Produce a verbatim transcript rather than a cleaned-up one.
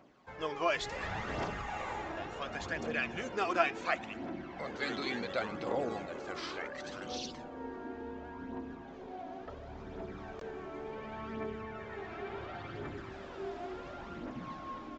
Nun, wo ist er? Dein Freund ist entweder ein Lügner oder ein Feigling. Und wenn du ihn mit deinen Drohungen verschreckt hast.